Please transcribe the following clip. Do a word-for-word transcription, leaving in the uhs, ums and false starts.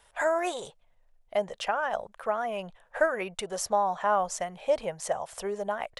"Hurry!" And the child, crying, hurried to the small house and hid himself through the night.